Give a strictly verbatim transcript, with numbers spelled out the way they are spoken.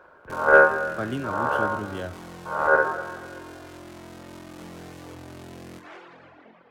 Полина — лучшие друзья.